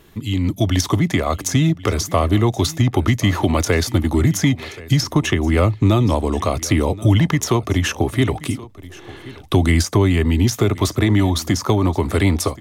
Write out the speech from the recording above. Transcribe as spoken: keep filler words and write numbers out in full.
in v bliskoviti akciji prestavilo kosti pobitih v Macesnovi Gorici iz Kočevja na novo lokacijo v Lipico pri Škofji Loki. To gesto je minister pospremil s tiskovno konferenco.